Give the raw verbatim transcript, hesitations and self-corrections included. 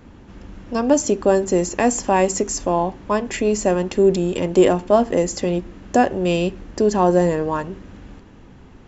Number Sequence is S five six four one three seven two D and date of birth is twenty third May two thousand and one